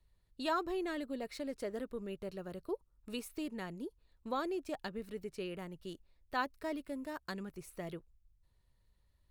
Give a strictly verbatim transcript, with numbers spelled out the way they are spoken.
యాభై నాలుగు లక్షల చదరపు మీటర్ల వరకు విస్తీర్ణాన్ని వాణిజ్య అభివృద్ధి చేయడానికి తాత్కాలికంగా అనుమతిస్తారు.